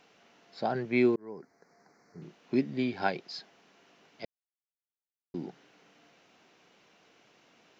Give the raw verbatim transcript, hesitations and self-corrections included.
Sunview Road, Whitley Heights and two